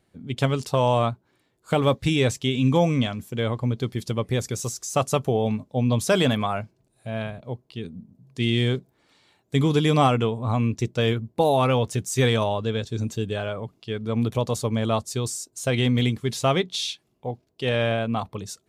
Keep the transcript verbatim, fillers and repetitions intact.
Vi kan väl ta själva P S G-ingången, för det har kommit uppgifter vad P S G ska satsa på om, om de säljer Neymar. Eh, och det är ju den gode Leonardo, han tittar ju bara åt sitt Serie A, det vet vi sedan tidigare. Och de det pratas om är Lazios Sergej Milinkovic-Savic och eh, Napolis